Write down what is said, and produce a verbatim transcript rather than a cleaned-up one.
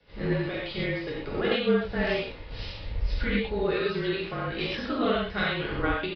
And then back here is like the wedding website. It's pretty cool. It was really fun. It took a lot of time wrapping